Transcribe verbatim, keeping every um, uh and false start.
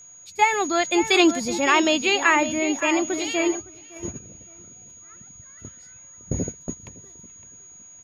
Stand will do it in sitting position. I'm A J. I did it in standing position.